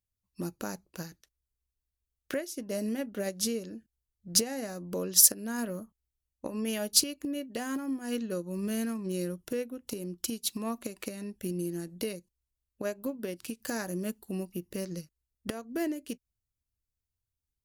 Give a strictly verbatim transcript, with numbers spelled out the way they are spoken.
mapatpat. President me Brazil, Jair Bolsonaro, omio cik ni dano ma ilobo meno myero pe gutim tic mo keken pi nino adek wek gubed ki kare me kumo pi pele. Dok bene ki